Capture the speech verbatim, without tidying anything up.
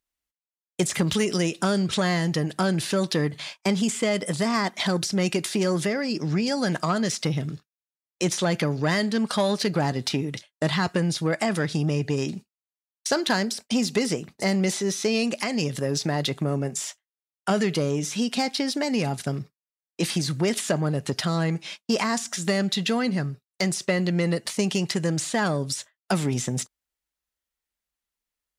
It's completely unplanned and unfiltered, and he said that helps make it feel very real and honest to him. It's like a random call to gratitude that happens wherever he may be. Sometimes he's busy and misses seeing any of those magic moments. Other days, he catches many of them. If he's with someone at the time, he asks them to join him and spend a minute thinking to themselves of reasons